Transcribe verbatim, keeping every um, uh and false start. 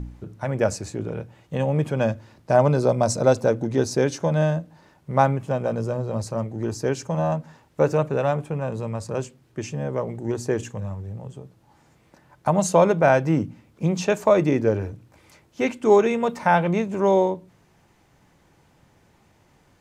همین دسترسی رو داره. یعنی اون میتونه در مورد نظام مسئلهش در گوگل سرچ کنه، من میتونم در نظام مثلا گوگل سرچ کنم و احتمالاً پدرم میتونه در نظام مسئلهش بشینه و اون گوگل سرچ کنه در این موضوع. اما سوال بعدی، این چه فایده‌ای داره؟ یک دوره ما تقلید رو